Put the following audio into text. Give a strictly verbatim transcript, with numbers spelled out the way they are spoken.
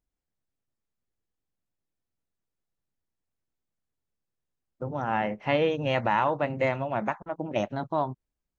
Đúng rồi, thấy nghe bảo ban đêm ở ngoài Bắc nó cũng đẹp nữa phải không?